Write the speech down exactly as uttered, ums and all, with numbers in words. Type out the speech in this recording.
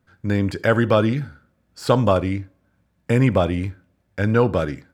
named Everybody, Somebody, Anybody, and Nobody.